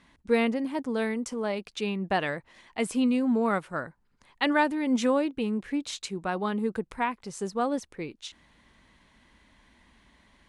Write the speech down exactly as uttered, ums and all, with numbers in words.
Brandon had learned to like Jane better as he knew more of her, and rather enjoyed being preached to by one who could practice as well as preach.